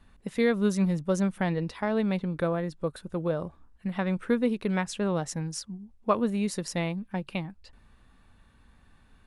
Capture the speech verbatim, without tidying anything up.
The fear of losing his bosom friend entirely made him go at his books with a will, and having proved that he could master the lessons, what was the use of saying, "I can't"?